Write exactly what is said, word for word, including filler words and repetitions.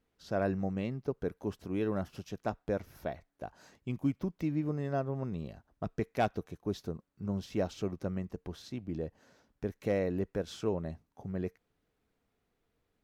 Sarà il momento per costruire una società perfetta, in cui tutti vivono in armonia, ma peccato che questo non sia assolutamente possibile, perché le persone, come le